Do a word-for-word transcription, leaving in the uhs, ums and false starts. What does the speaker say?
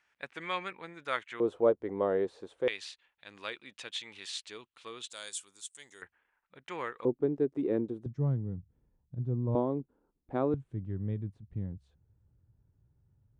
At the moment when the doctor was wiping Marius's face and lightly touching his still closed eyes with his finger, a door opened at the end of the drawing room, and a long, pallid figure made its appearance.